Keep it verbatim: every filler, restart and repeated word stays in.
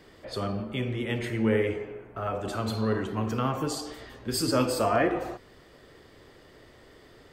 So I'm in the entryway of the Thomson Reuters Moncton office. This is outside.